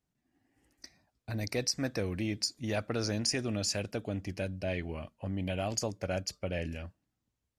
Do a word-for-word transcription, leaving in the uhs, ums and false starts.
En aquests meteorits hi ha presència d'una certa quantitat d'aigua o minerals alterats per ella.